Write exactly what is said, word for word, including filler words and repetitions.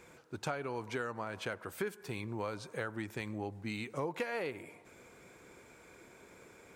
The title of Jeremiah chapter fifteen was Everything Will Be Okay.